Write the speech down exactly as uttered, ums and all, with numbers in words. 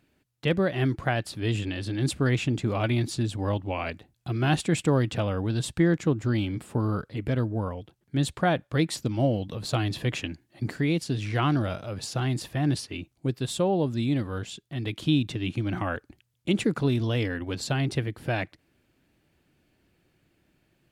Deborah M. Pratt's vision is an inspiration to audiences worldwide. A master storyteller with a spiritual dream for a better world, Miz Pratt breaks the mold of science fiction and creates a genre of science fantasy with the soul of the universe and a key to the human heart, intricately layered with scientific fact.